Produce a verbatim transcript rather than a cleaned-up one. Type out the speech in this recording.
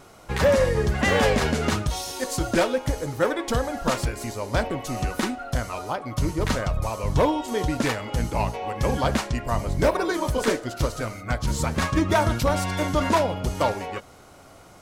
Hey, hey. It's a delicate and very determined process. He's a lamp unto your feet and a light unto your path. While the roads may be dim and dark with no light, he promised never to leave or forsake us. Trust him, not your sight. You gotta trust in the Lord with all your